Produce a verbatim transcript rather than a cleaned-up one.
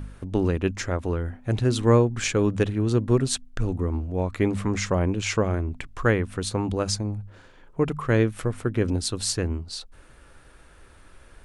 a belated traveler, and his robe showed that he was a Buddhist pilgrim walking from shrine to shrine to pray for some blessing or to crave for forgiveness of sins.